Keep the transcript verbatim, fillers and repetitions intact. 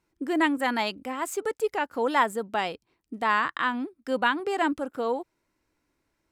गोनां जानाय गासिबो टिकाखौ लाजोब्बाय। दा आं गोबां बेरामफोरखौ